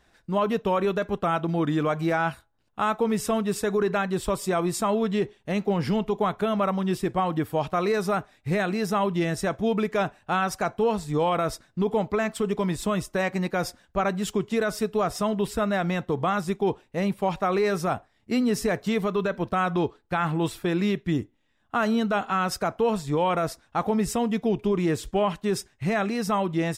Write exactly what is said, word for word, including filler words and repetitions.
No auditório, o deputado Murilo Aguiar. A Comissão de Seguridade Social e Saúde, em conjunto com a Câmara Municipal de Fortaleza, realiza audiência pública às quatorze horas no Complexo de Comissões Técnicas para discutir a situação do saneamento básico em Fortaleza, iniciativa do deputado Carlos Felipe. Ainda às quatorze horas, a Comissão de Cultura e Esportes realiza audiência